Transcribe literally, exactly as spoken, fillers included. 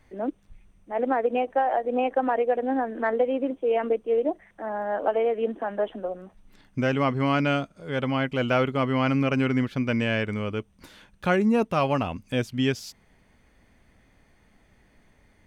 എന്നാലും അതിനെയൊക്കെ അതിനെയൊക്കെ മറികടന്ന് നല്ല രീതിയിൽ ചെയ്യാൻ പറ്റിയതിൽ വളരെയധികം സന്തോഷം തോന്നുന്നു. എന്തായാലും അഭിമാനകരമായിട്ടുള്ള എല്ലാവർക്കും അഭിമാനം നിറഞ്ഞൊരു നിമിഷം തന്നെയായിരുന്നു അത്. കഴിഞ്ഞ തവണ എസ് ബി എസ്